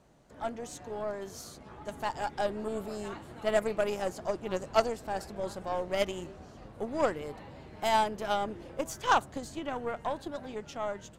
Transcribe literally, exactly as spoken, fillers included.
Underscores the fa a movie that everybody has, you know, the other festivals have already awarded. And um, it's tough because, you know, we're ultimately you're charged